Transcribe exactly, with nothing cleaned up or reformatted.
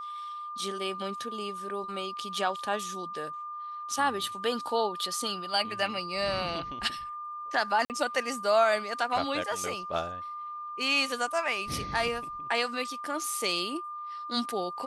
de ler muito livro meio que de autoajuda. Sabe? Uhum. Tipo, bem coach, assim, Milagre da Uhum. Manhã, Trabalho enquanto eles dormem. Eu tava Café muito com meus assim. pais. Isso, exatamente. Aí eu, aí eu meio que cansei um pouco.